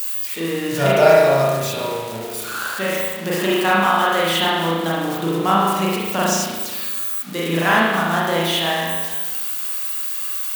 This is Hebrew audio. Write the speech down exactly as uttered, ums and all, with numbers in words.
ועדיין לא נשארות. בחלקם מעמד האישה מאוד נמוך, דוגמה מובהקת פרסית. באיראן מעמד האישה